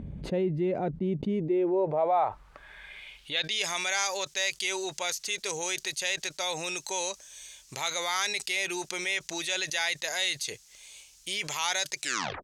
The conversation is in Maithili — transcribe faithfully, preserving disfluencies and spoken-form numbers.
छै जे अतिथि देवो भव। यदि हमरा ओतय केओ उपस्थित होइत छथि तऽ हुनको भगवान के रूप में पूजल जाइत अछि। ई भारत के